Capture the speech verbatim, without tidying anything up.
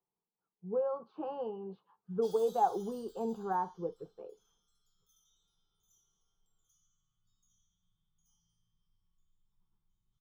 will change the way that we interact with the space.